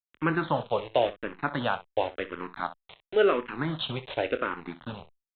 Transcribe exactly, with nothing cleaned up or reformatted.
มันจะส่งผลต่อสัญชาตญาณความเป็นมนุษย์ครับเมื่อเราทำให้ชีวิตใครก็ตามดีขึ้น